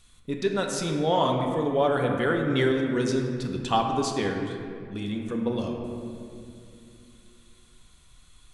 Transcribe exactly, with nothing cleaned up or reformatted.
It did not seem long before the water had very nearly risen to the top of the stairs leading from below.